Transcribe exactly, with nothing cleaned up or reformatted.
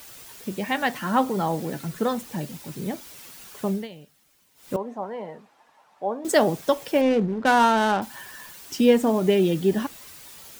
되게 할 말 다 하고 나오고 약간 그런 스타일이었거든요. 그런데 여기서는 언제 어떻게 누가 뒤에서 내 얘기를 하